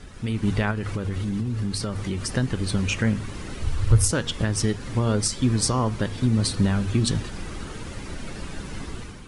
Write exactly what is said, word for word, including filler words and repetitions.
Maybe doubted whether he knew himself the extent of his own strength, but such as it was he resolved that he must now use it.